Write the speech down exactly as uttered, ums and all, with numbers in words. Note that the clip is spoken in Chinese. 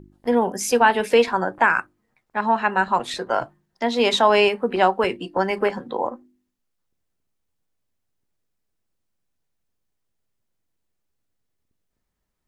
那种西瓜就非常的大，然后还蛮好吃的，但是也稍微会比较贵，比国内贵很多。